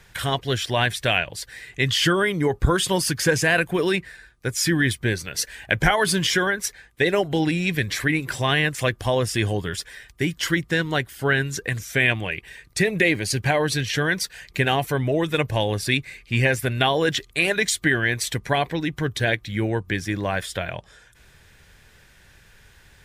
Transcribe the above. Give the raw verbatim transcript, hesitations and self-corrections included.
accomplished lifestyles. Ensuring your personal success adequately, that's serious business. At Powers Insurance, they don't believe in treating clients like policyholders. They treat them like friends and family. Tim Davis at Powers Insurance can offer more than a policy. He has the knowledge and experience to properly protect your busy lifestyle.